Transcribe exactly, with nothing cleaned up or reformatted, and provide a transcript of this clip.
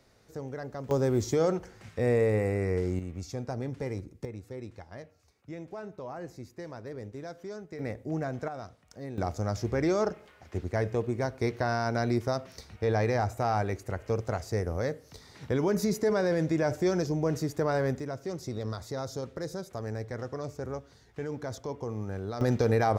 Un gran campo de visión eh, y visión también peri periférica, ¿eh? Y en cuanto al sistema de ventilación, tiene una entrada en la zona superior, la típica y tópica, que canaliza el aire hasta el extractor trasero, ¿eh? El buen sistema de ventilación es un buen sistema de ventilación sin demasiadas sorpresas, también hay que reconocerlo, en un casco con la mentonera